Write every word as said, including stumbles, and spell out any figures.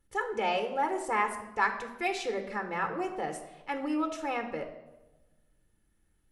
Someday, let us ask Doctor Fisher to come out with us, and we will tramp it.